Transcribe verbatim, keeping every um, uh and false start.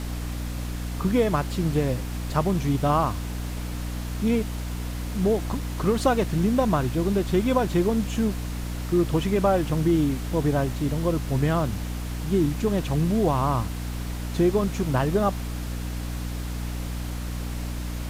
그게 마치 이제 자본주의다. 이 뭐 그, 그럴싸하게 들린단 말이죠. 근데 재개발 재건축 그 도시개발 정비법이랄지 이런 거를 보면 이게 일종의 정부와 재건축 날병합